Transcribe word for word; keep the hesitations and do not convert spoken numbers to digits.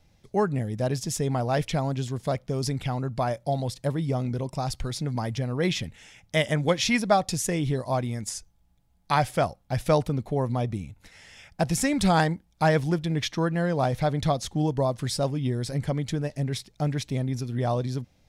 ordinary. That is to say, my life challenges reflect those encountered by almost every young middle-class person of my generation. And, and what she's about to say here, audience, I felt. I felt in the core of my being. At the same time, I have lived an extraordinary life, having taught school abroad for several years and coming to the understandings of the realities of